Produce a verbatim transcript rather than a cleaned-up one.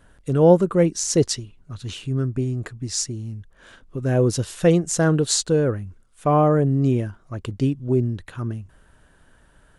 In all the great city not a human being could be seen, but there was a faint sound of stirring, far and near, like a deep wind coming.